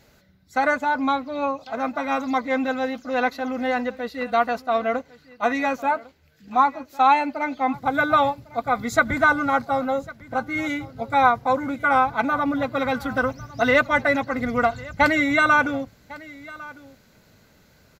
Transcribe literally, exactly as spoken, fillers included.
సరే సార్ మాకు అదంతా కాదు, మాకేం తెలియదు, ఇప్పుడు ఎలక్షన్లు ఉన్నాయి అని చెప్పేసి దాటేస్తా ఉన్నాడు. అది కాదు సార్, మాకు సాయంత్రం పల్లెల్లో ఒక విష బీజాలు నాటుతా ఉన్నారు. ప్రతి ఒక పౌరుడు ఇక్కడ అన్నదమ్ములు లెక్కలు కలిసి ఉంటారు, వాళ్ళు ఏ పార్టీ అయినప్పటికీ కూడా. కానీ ఇవాళ